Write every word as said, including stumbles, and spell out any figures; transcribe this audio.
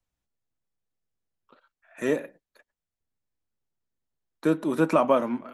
هي تت- وتطلع بره.